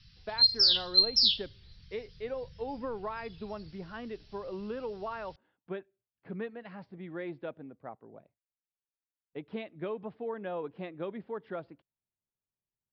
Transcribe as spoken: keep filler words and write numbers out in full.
factor in our relationship, it, it'll override the ones behind it for a little while, but commitment has to be raised up in the proper way. It can't go before no. It can't go before trust. It